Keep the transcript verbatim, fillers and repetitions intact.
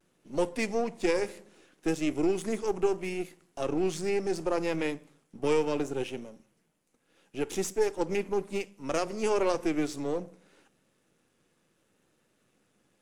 motivů těch, kteří v různých obdobích a různými zbraněmi bojovali s režimem. Že přispěje k odmítnutí mravního relativismu